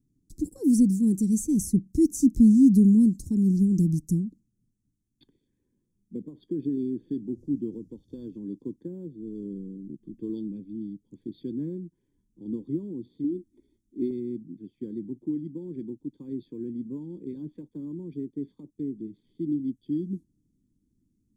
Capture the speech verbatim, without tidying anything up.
Pourquoi vous êtes-vous intéressé à ce petit pays de moins de trois millions d'habitants? Ben parce que j'ai fait beaucoup de reportages dans le Caucase, euh, tout au long de ma vie professionnelle, en Orient aussi, et je suis allé beaucoup au Liban, j'ai beaucoup travaillé sur le Liban, et à un certain moment j'ai été frappé des similitudes